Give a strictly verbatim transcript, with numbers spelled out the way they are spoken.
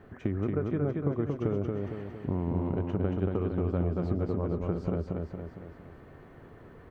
Czyli wybrać jednak kogoś, czy, czy, czy będzie to rozwiązanie zasugerowane przez